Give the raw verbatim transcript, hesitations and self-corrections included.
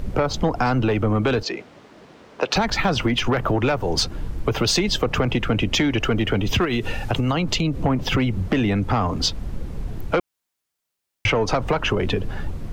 personal and labour mobility. The tax has reached record levels, with receipts for twenty twenty-two to twenty twenty-three at nineteen point three billion pounds. Thresholds have fluctuated.